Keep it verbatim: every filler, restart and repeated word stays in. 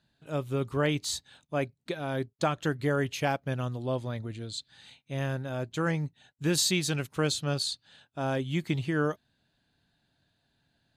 of the greats like uh, Doctor Gary Chapman on the love languages. And uh, during this season of Christmas, uh, you can hear